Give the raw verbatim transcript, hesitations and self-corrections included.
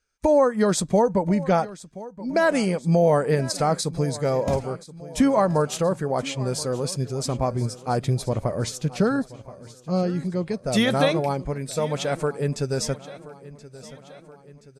for your support, but we've got many more in stock, so please go over to our merch store. If you're watching this or listening to this on Podbean's, iTunes, Spotify, or Stitcher, uh, you can go get them. Do you and think? I don't know why I'm putting so much effort into this. At,